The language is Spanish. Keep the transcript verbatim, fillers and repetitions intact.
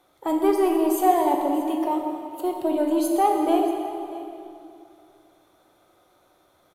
Antes de ingresar a la política, fue periodista de